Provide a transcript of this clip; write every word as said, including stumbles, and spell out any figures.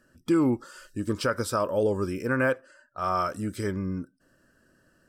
do, you can check us out all over the internet. Uh, you can